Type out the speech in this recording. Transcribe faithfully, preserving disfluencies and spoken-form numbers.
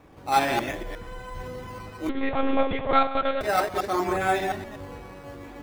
आए हैं, उनके सामने आए हैं।